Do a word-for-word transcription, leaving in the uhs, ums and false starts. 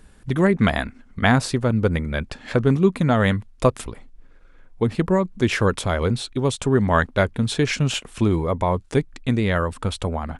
The great man, massive and benignant, had been looking at him thoughtfully. When he broke the short silence, it was to remark that concessions flew about thick in the air of Costaguana.